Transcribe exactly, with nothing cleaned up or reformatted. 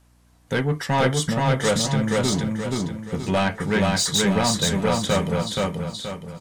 They were tribesmen dressed in blue, with black rings surrounding their turbans.